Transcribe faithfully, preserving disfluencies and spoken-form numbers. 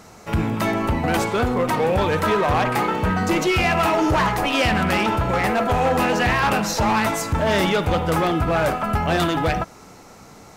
Mister Football, if you like. Did you ever whack the enemy when the ball was out of sight? Hey, you've got the wrong bloke. I only whacked